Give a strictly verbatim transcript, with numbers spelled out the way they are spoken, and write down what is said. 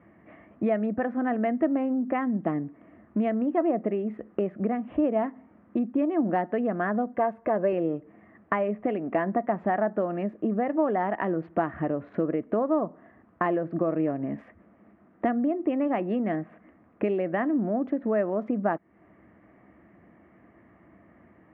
Y a mí personalmente me encantan. Mi amiga Beatriz es granjera y tiene un gato llamado Cascabel. A este le encanta cazar ratones y ver volar a los pájaros, sobre todo a los gorriones. También tiene gallinas que le dan muchos huevos y vacas.